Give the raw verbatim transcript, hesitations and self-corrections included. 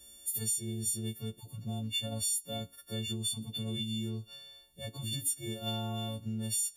Jestli zvykli, pokud mám čas, tak každou sobotu nový díl, jako vždycky a dnes